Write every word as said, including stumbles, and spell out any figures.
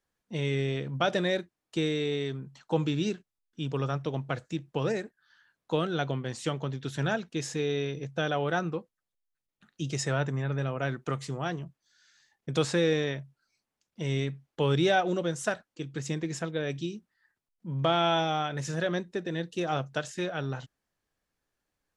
eh, va a tener que convivir y por lo tanto compartir poder con la convención constitucional que se está elaborando y que se va a terminar de elaborar el próximo año. Entonces, eh, podría uno pensar que el presidente que salga de aquí va necesariamente a tener que adaptarse a las